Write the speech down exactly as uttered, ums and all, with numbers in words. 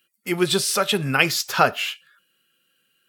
it was just such a nice touch